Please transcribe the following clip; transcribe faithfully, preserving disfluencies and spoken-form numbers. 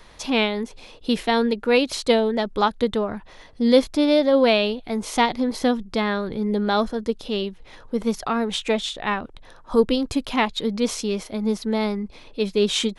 hands, he found the great stone that blocked the door, lifted it away, and sat himself down in the mouth of the cave with his arms stretched out, hoping to catch Odysseus and his men if they should